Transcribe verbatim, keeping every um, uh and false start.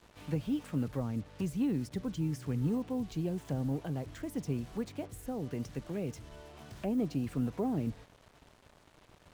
The heat from the brine is used to produce renewable geothermal electricity, which gets sold into the grid. Energy from the brine